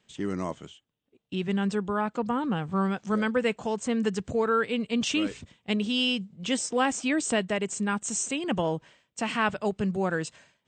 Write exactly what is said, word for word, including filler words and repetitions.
here in office. Even under Barack Obama. Rem- remember, yeah. they called him the deporter in, in chief. Right. And he just last year said that it's not sustainable to have open borders.